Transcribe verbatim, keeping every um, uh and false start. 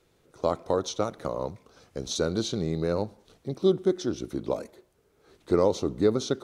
clock parts dot com and send us an email. Include pictures if you'd like. You can also give us a